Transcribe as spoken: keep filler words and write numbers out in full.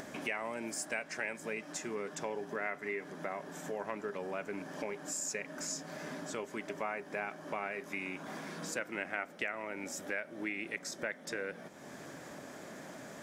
gallons, that translates to a total gravity of about four hundred eleven point six. So if we divide that by the seven and a half gallons that we expect to